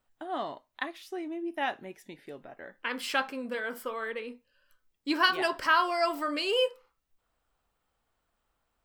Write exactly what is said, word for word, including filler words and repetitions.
Oh, actually, maybe that makes me feel better. I'm shucking their authority. You have yeah. no power over me?